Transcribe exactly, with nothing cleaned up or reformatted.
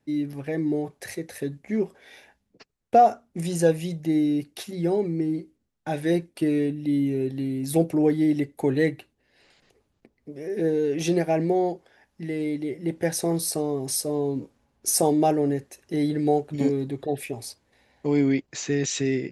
est vraiment très très dur, pas vis-à-vis des clients, mais avec euh, les, les employés, les collègues. Euh, généralement, les, les- les personnes sont, sont, sont malhonnêtes et ils manquent Mm. de, de confiance. Oui, oui, c'est, c'est,